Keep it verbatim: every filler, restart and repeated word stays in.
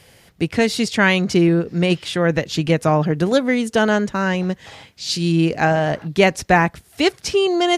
because she's trying to make sure that she gets all her deliveries done on time. She uh, gets back fifteen minutes